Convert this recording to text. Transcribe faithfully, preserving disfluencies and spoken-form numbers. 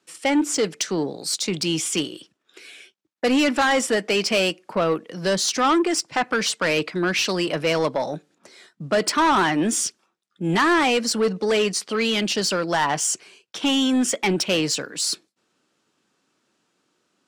offensive tools to D C. But he advised that they take, quote, the strongest pepper spray commercially available, batons, knives with blades three inches or less, canes, and tasers.